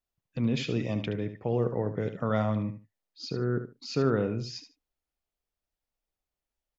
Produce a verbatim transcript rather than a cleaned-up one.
initially entered a polar orbit around Ceres